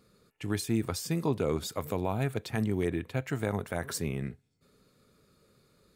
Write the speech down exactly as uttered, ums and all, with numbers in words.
to receive a single dose of the live attenuated tetravalent vaccine